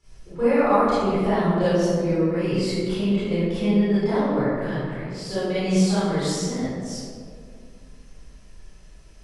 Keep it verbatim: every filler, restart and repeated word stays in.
Where are to be found those of your race who came to their kin in the Delaware country so many summers since?